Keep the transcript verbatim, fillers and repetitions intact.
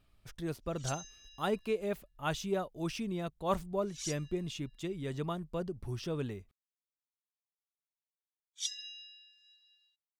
राष्ट्रीय स्पर्धा आयकेएफ आशिया Oceania korfball चॅम्पियनशिपचे यजमानपद भूषवले.